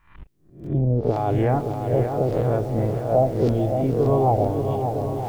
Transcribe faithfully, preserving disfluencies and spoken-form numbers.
In Italia è stata trasmessa con il titolo La Rana.